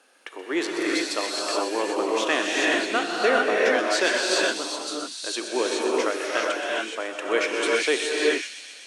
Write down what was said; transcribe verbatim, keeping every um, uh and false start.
reason itself into a world of understanding is not there by transcendence, as it would if it tried to enter by intuition or sensation.